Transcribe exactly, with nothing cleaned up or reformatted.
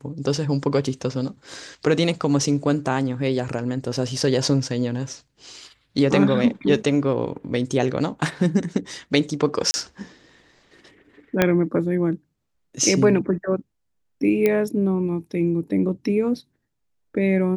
po. Entonces es un poco chistoso, ¿no? Pero tienen como cincuenta años ellas realmente, o sea, sí, so- ya son señoras. Y yo tengo, ve- yo tengo veinte y algo, ¿no? veinte y pocos. Claro, me pasa igual. Eh, bueno, Sí. pues yo tías, no, no tengo. Tengo tíos, pero